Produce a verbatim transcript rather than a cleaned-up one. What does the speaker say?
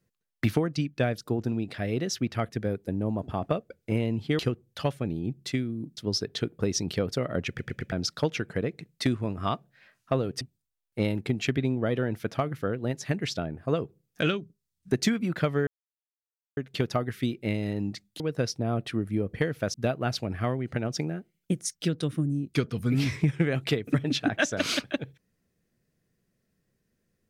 Before Deep Dive's Golden Week hiatus, we talked about the Noma pop-up, and here Kyotophony, two festivals that took place in Kyoto, are Japan's culture critic, Tu Hung Ha, hello, and contributing writer and photographer, Lance Henderstein, hello. Hello. The two of you covered Kyotography, and here with us now to review a pair of festivals. That last one, how are we pronouncing that? It's Kyotophony. Kyotophony. Okay, French accent.